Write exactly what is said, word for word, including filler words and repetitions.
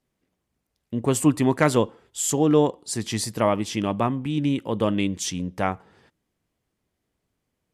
In quest'ultimo caso solo se ci si trova vicino a bambini o donne incinta.